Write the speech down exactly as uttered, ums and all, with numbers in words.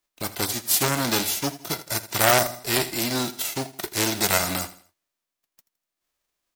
La posizione del suk è tra e il suk e il grana.